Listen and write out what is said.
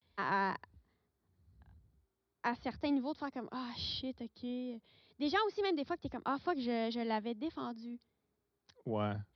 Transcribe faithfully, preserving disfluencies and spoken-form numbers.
À à à certains niveaux de faire comme: «Ah shit, OK». Des gens aussi même des fois que tu es comme: «Ah fuck, je je l'avais défendu». Ouais.